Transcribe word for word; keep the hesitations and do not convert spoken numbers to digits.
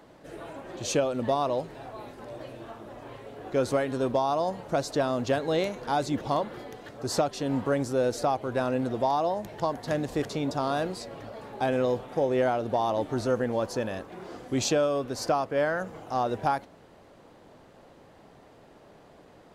to show it in a bottle. Goes right into the bottle, press down gently. As you pump, the suction brings the stopper down into the bottle. Pump ten to fifteen times, and it'll pull the air out of the bottle, preserving what's in it. We show the stop air, uh, the pack